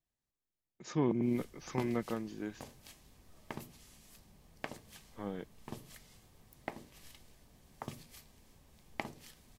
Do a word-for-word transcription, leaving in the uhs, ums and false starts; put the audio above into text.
そんな、そんな感じです。はい。